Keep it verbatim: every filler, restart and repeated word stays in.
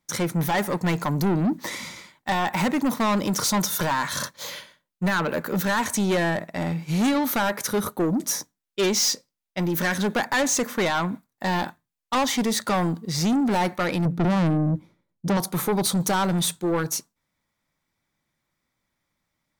Geef me vijf ook mee kan doen. Uh, heb ik nog wel een interessante vraag. Namelijk, een vraag die uh, uh, heel vaak terugkomt is, en die vraag is ook bij uitstek voor jou, uh, als je dus kan zien blijkbaar in het brein dat bijvoorbeeld zo'n thalamuspoort